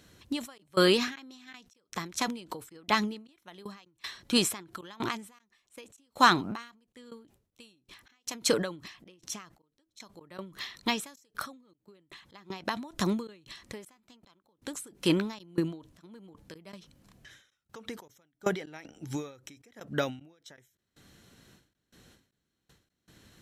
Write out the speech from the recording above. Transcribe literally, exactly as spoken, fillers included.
Như vậy, với hai mươi hai triệu tám trăm nghìn cổ phiếu đang niêm yết và lưu hành, Thủy sản Cửu Long An Giang sẽ chi khoảng ba mươi tư tỷ hai trăm triệu đồng để trả cổ tức cho cổ đông. Ngày giao dịch không hưởng quyền là ngày ba mươi mốt tháng mười, thời gian thanh toán cổ tức dự kiến ngày mười một tháng mười một tới đây. Công ty cổ phần Cơ điện lạnh vừa ký kết hợp đồng mua trái